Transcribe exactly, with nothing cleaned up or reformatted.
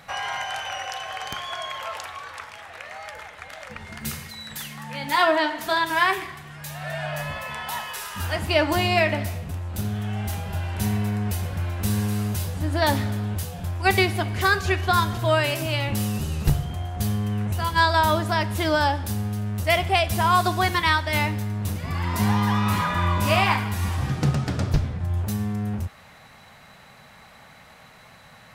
Yeah, now we're having fun, right? Let's get weird. This is a, we're gonna do some country funk for you here. A song I always like to uh, dedicate to all the women out there. Yeah.